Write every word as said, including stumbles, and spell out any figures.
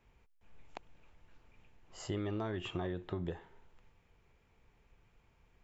семенович на ютубе